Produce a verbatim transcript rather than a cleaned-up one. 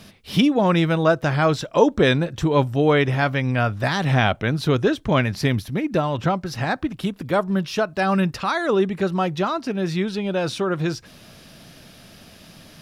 He won't even let the House open to avoid having uh, that happen. So at this point, it seems to me Donald Trump is happy to keep the government shut down entirely because Mike Johnson is using it as sort of his